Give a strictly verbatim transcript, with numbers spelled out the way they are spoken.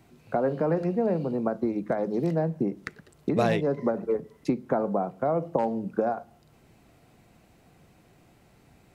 Kalian-kalian inilah yang menikmati I K N ini nanti. Ini Baik. hanya sebagai cikal bakal tonggak